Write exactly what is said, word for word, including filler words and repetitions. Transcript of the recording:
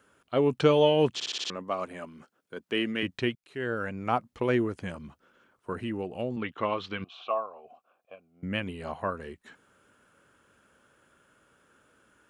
I will tell all children about him, that they may take care and not play with him, for he will only cause them sorrow and many a heartache.